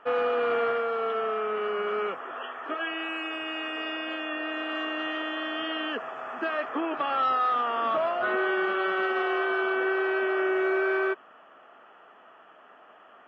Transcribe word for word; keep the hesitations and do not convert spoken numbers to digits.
de Cuba.